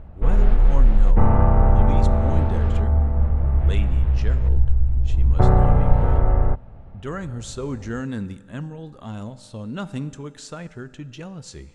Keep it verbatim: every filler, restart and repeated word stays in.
Whether or no Louise Poindexter, Lady Gerald, she must now be called, during her sojourn in the Emerald Isle saw nothing to excite her to jealousy.